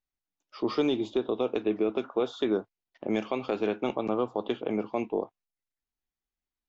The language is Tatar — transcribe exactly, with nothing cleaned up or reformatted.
Шушы нигездә татар әдәбияты классигы Әмирхан хәзрәтнең оныгы Фатих Әмирхан туа.